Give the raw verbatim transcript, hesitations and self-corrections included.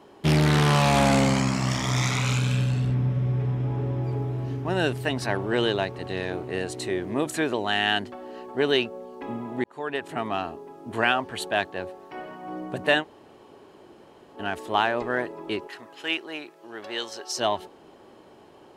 One of the things I really like to do is to move through the land, really record it from a ground perspective, but then when I fly over it, it completely reveals itself